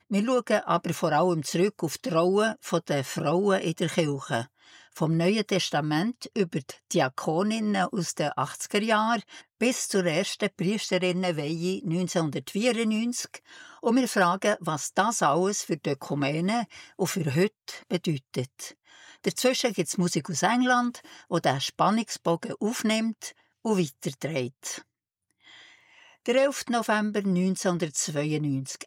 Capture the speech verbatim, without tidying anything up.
Wir schauen aber vor allem zurück auf die Rolle der Frauen in der Kirche. Vom Neuen Testament über die Diakoninnen aus den achtziger Jahren bis zur ersten Priesterinnenweihe neunzehnhundertvierundneunzig und wir fragen, was das alles für die Ökumene und für heute bedeutet. Dazwischen gibt es Musik aus England, die diesen Spannungsbogen aufnimmt und weiterträgt. Der elfte November neunzehnhundertzweiundneunzig,